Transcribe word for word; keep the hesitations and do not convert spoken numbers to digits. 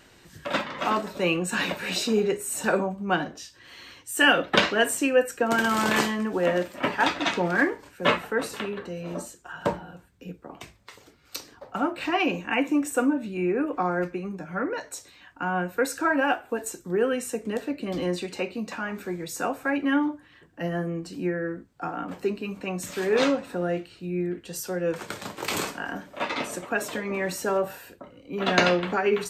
all the things. I appreciate it so much. So let's see what's going on with Capricorn for the first few days of April. Okay, I think some of you are being the hermit. Uh, first card up, what's really significant is you're taking time for yourself right now, and you're um, thinking things through. I feel like you just sort of uh, sequestering yourself, you know, by your,